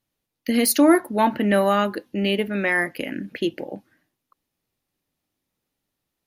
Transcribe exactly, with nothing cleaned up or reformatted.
The historic Wampanoag Native American people.